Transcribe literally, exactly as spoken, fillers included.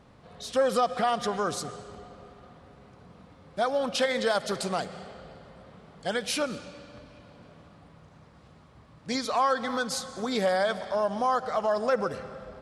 stirs up controversy. That won't change after tonight, and it shouldn't. These arguments we have are a mark of our liberty.